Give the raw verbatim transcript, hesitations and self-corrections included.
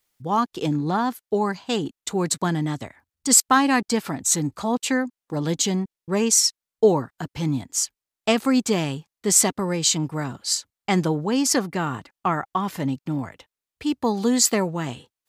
walk in love or hate towards one another, despite our difference in culture, religion, race, or opinions. Every day, the separation grows, and the ways of God are often ignored. People lose their way,